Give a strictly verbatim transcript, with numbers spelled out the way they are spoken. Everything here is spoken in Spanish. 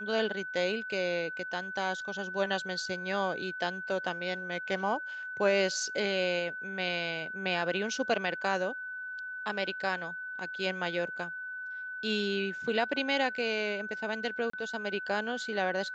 mundo del retail que, que tantas cosas buenas me enseñó y tanto también me quemó, pues eh, me, me abrí un supermercado americano aquí en Mallorca. Y fui la primera que empezó a vender productos americanos y la verdad es